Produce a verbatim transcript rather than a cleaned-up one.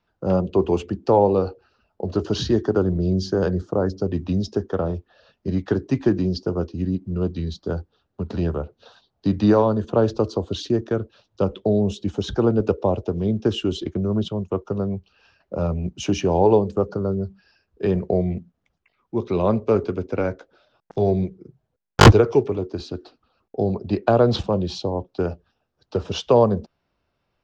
um, tot hospitale, om te verseker dat die mense in die Vrystaat die dienste kry, hierdie kritieke dienste wat hierdie nooddienste moet lewer. Die D A in die Vrystaat sal verseker dat ons die verskillende departemente soos ekonomiese ontwikkeling, um, sosiale ontwikkeling en om ook landbou te betrek, om druk op hulle te sit, om die erns van die saak te, te verstaan en